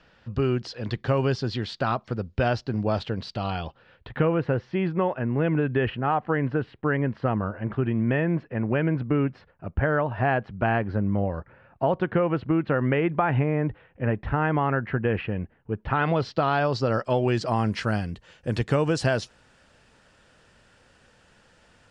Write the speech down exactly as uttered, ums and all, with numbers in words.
boots, and Tecovas is your stop for the best in Western style. Tecovas has seasonal and limited edition offerings this spring and summer, including men's and women's boots, apparel, hats, bags, and more. All Tecovas boots are made by hand in a time-honored tradition with timeless styles that are always on trend. And Tecovas has